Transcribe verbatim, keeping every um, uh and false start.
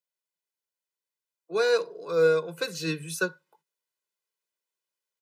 Ouais, euh, en fait, j'ai vu ça.